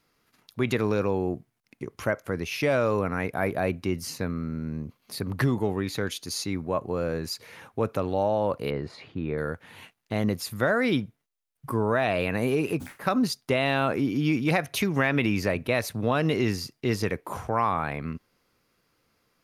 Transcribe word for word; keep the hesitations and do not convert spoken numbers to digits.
we did a little you know, prep for the show, and I, I, I did some some Google research to see what was what the law is here, and it's very gray, and it, it comes down. You you have two remedies, I guess. One is is it a crime?